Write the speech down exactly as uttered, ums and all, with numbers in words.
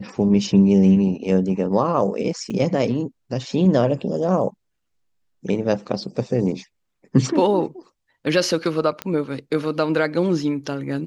Fume Xing Ling e eu diga, uau, esse é daí, da China, olha que legal. Ele vai ficar super feliz. Pô, eu já sei o que eu vou dar pro meu, velho. Eu vou dar um dragãozinho, tá ligado?